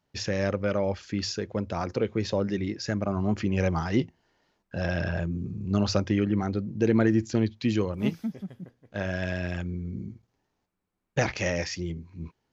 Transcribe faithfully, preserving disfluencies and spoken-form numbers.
server, office e quant'altro, e quei soldi lì sembrano non finire mai, eh, nonostante io gli mando delle maledizioni tutti i giorni, eh, perché sì,